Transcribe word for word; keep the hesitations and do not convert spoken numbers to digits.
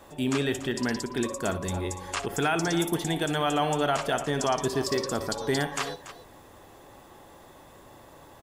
Email statement पे click कर देंगे। तो फिलहाल मैं ये कुछ नहीं करने वाला हूँ, अगर आप चाहते हैं तो आप इसे सेव कर सकते हैं।